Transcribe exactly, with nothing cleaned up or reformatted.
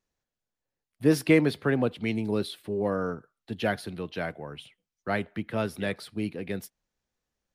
this game is pretty much meaningless for the Jacksonville Jaguars, right? Because next week against